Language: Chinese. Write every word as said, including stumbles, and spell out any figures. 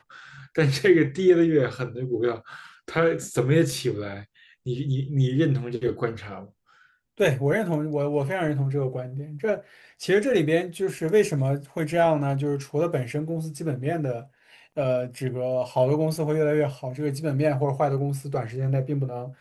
但这个跌的越狠的股票，它怎么也起不来。你你你认同这个观察吗？对，我认同，我我非常认同这个观点。这其实这里边就是为什么会这样呢？就是除了本身公司基本面的，呃，这个好的公司会越来越好，这个基本面或者坏的公司短时间内并不能